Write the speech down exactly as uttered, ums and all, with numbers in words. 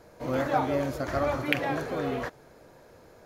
Voy a también sacar otros tres puntos y